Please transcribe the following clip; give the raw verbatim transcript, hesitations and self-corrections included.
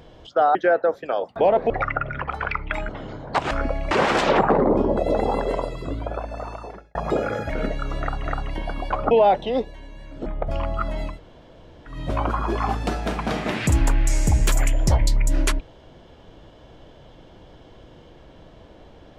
da vídeo até o final. Bora pro... pular aqui.